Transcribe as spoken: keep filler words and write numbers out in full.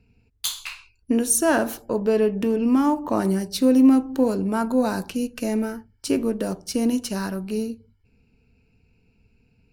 Nusaf obedo dul ma okonyo acholi mapol ma gua ki i kema ci gudok cen i carogi.